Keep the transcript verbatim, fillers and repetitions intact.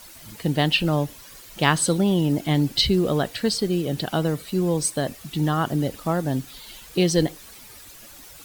conventional gasoline and to electricity and to other fuels that do not emit carbon is an